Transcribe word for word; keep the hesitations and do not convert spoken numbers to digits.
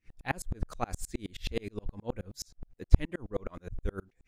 As with Class C Shay locomotives, the tender rode on the third